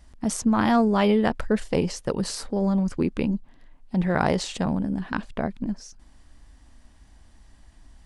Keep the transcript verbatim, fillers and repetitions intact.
A smile lighted up her face that was swollen with weeping, and her eyes shone in the half-darkness.